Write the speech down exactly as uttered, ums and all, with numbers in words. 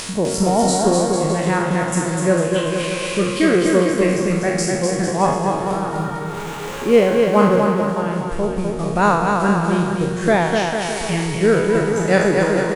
small store in Manhattan, Mexican village. We're curious those things in Mexico can walk. Yeah, wonder what I'm poking about underneath the trash and dirt everywhere.